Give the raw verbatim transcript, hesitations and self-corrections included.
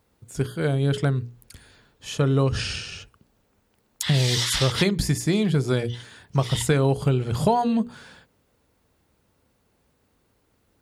צריך, יש להם שלוש צרכים בסיסיים, שזה מחסה אוכל וחום,